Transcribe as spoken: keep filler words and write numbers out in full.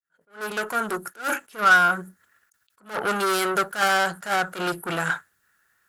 un hilo conductor que va como uniendo cada, cada película.